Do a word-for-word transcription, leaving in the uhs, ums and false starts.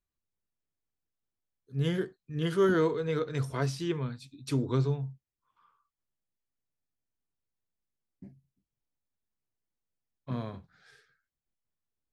您是您说是那个那华西吗？就就五棵松。嗯，